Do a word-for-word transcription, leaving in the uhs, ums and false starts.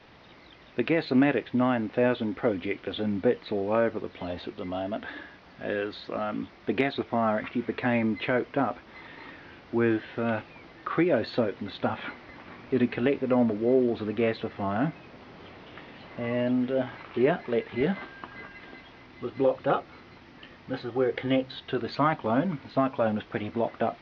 The Gasomatics nine thousand project is in bits all over the place at the moment, as um, the gasifier actually became choked up with uh, creosote and stuff. It had collected on the walls of the gasifier, and uh, the outlet here was blocked up. This is where it connects to the cyclone. The cyclone was pretty blocked up